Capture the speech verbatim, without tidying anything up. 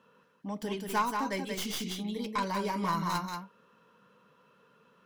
motorizzata dai dieci cilindri alla Yamaha.